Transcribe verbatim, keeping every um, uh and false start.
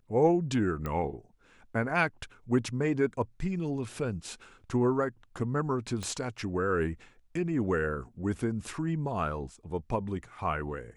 Oh dear, no. An act which made it a penal offense to erect commemorative statuary anywhere within three miles of a public highway.